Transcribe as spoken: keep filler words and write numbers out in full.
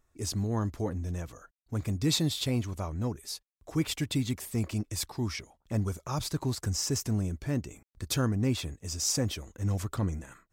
is more important than ever. When conditions change without notice, quick strategic thinking is crucial. And with obstacles consistently impending, determination is essential in overcoming them.